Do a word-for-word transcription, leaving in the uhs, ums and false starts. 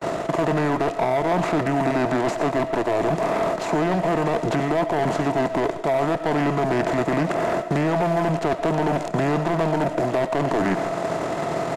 ഭരണഘടനയുടെ ആറാം ഷെഡ്യൂളിലെ വ്യവസ്ഥകൾ പ്രകാരം സ്വയംഭരണ ജില്ലാ കൗൺസിലുകൾക്ക് താഴെ പറയുന്ന മേഖലകളിൽ നിയമങ്ങളും ചട്ടങ്ങളും നിയന്ത്രണങ്ങളും ഉണ്ടാക്കാൻ കഴിയും.